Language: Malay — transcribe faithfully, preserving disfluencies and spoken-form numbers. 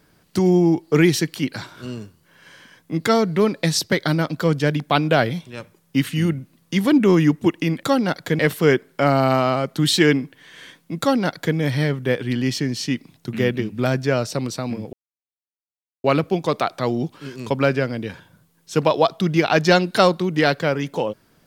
to raise a kid. Hmm. Engkau don't expect anak engkau jadi pandai. Yep. If you, even though you put in, kau nak kena effort, uh, tuition, engkau nak kena have that relationship together, mm-hmm. belajar sama-sama. Mm-hmm. Walaupun kau tak tahu, mm-hmm. kau belajar dengan dia. Sebab waktu dia ajar kau tu, dia akan recall.